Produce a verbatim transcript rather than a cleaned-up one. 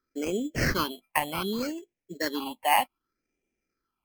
són anèmia, debilitat,